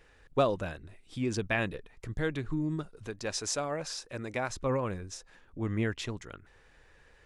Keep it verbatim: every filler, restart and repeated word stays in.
Well then, he is a bandit, compared to whom the De Cesaris and the Gasparones were mere children.